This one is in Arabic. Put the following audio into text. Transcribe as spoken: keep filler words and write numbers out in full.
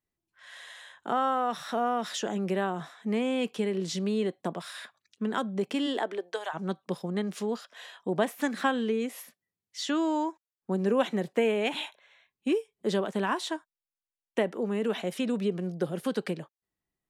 آخ آخ شو أنقراه. ناكر الجميل الطبخ، منقضي كل قبل الظهر عم نطبخ وننفخ، وبس نخلص شو ونروح نرتاح هي إجا وقت العشاء. طيب قومي روحي في لوبيا من الظهر فوتو كيلو.